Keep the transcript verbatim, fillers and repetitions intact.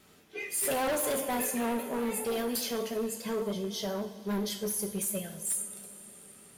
Sayles is best known for his daily children's television show, Lunch with Soupy Sayles.